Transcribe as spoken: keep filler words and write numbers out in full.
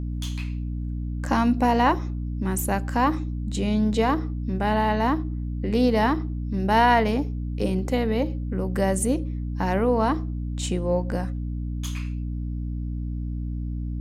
Kampala, Masaka, Jinja, Mbarara, Lira, Mbale, Entebbe, Lugazi, Arua, Kiboga.